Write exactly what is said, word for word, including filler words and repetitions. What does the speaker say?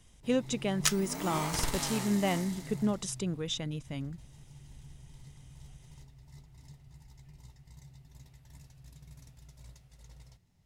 He looked again through his glass, but even then he could not distinguish anything.